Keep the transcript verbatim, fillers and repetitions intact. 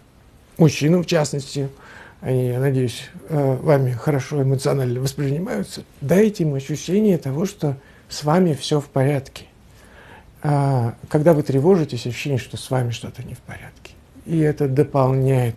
мужчинам в частности, они, я надеюсь, вами хорошо эмоционально воспринимаются, дайте им ощущение того, что с вами все в порядке. Когда вы тревожитесь, ощущение, что с вами что-то не в порядке. И это дополняет